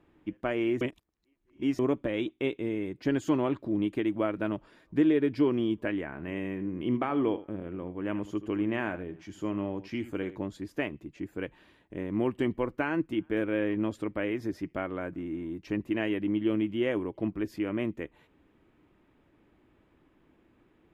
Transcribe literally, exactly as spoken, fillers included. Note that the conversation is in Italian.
i paesi europei e, e ce ne sono alcuni che riguardano delle regioni italiane. In ballo, eh, lo vogliamo sottolineare, ci sono cifre consistenti, cifre eh, molto importanti per il nostro paese, si parla di centinaia di milioni di euro complessivamente